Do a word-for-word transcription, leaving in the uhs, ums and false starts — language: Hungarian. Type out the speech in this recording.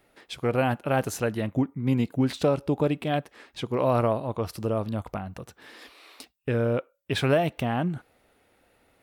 és akkor rá, ráteszel egy ilyen kul, mini kulcstartó karikát, és akkor arra akasztod rá a nyakpántot. Ö, és a Leicán